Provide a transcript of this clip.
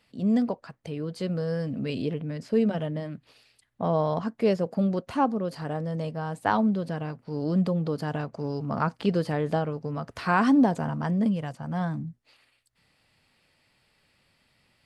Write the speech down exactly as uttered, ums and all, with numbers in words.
있는 것 같아. 요즘은 왜 예를 들면 소위 말하는 어, 학교에서 공부 탑으로 잘하는 애가 싸움도 잘하고 운동도 잘하고 막 악기도 잘 다루고 막 다 한다잖아. 만능이라잖아.